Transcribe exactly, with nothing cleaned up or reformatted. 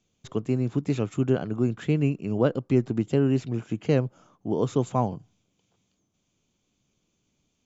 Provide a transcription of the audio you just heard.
containing footage of children undergoing training in what appeared to be terrorist military camp were also found